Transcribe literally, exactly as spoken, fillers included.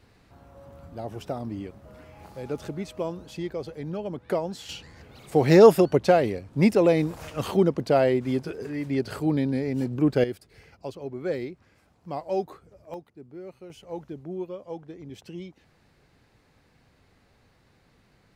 Daarvoor staan we hier. Dat gebiedsplan zie ik als een enorme kans voor heel veel partijen. Niet alleen een groene partij die het, die het groen in, in het bloed heeft als O B W, maar ook, ook de burgers, ook de boeren, ook de industrie.